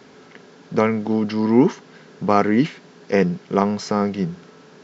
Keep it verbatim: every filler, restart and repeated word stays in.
Dangojiru Barfi and Lasagne